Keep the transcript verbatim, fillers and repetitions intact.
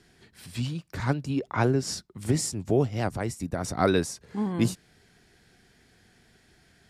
Wie kann die alles wissen? Woher weiß die das alles? Mhm. Ich